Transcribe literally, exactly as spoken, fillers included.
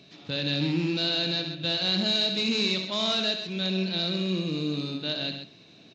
فلما نبأها به قالت من أنبأك